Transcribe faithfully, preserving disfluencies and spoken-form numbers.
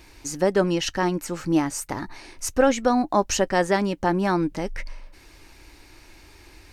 zwe do mieszkańców miasta z prośbą o przekazanie pamiątek